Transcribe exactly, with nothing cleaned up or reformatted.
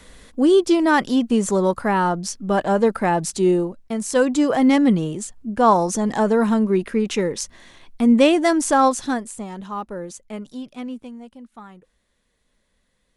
We do not eat these little crabs, but other crabs do, and so do anemones, gulls, and other hungry creatures. And they themselves hunt sandhoppers and eat anything they can find.